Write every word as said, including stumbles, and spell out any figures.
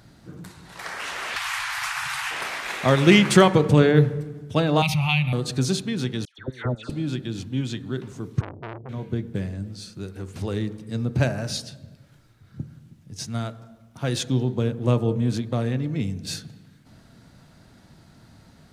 Our lead trumpet player playing lots of high notes, because this music is this music is music written for you know, big bands that have played in the past. It's not high school level music by any means.